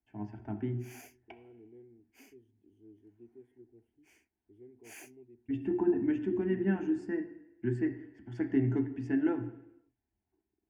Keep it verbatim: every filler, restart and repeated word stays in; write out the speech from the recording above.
sur un certain pays. Ouais, mais même, tu sais, je, je- je déteste le conflit. Et j'aime quand tout le monde est Mais je te paisible. connais, mais je te connais bien, je sais, je sais. C'est pour ça que t'as une coque peace and love.